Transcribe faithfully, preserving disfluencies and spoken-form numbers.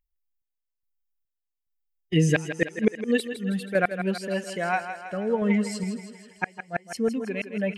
Exato. Eu não esperava ver o C S A tão longe assim, ainda mais em cima do Grêmio, né?